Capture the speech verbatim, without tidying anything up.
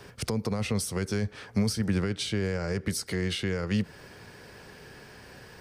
v tomto našom svete musí byť väčšie a epickejšie a vy